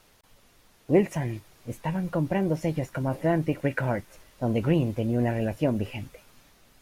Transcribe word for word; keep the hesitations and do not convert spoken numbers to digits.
Wilson estaban comprando sellos como Atlantic Records, donde Green tenía una relación vigente.